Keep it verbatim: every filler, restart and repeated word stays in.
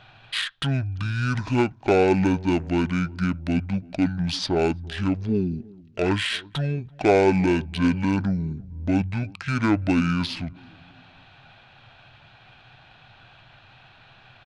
ಎಷ್ಟು ದೀರ್ಘಕಾಲದವರೆಗೆ ಬದುಕಲು ಸಾಧ್ಯವೋ ಅಷ್ಟು ಕಾಲ ಜನರು ಬದುಕಿರ ಬಯಸುತ್ತಾರೆ.